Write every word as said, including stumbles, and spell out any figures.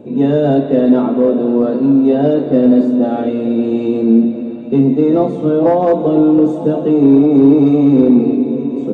إياك نعبد وإياك نستعين اهدنا الصراط المستقيم